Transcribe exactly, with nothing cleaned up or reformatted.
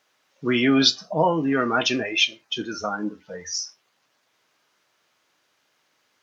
We used all your imagination to design the place.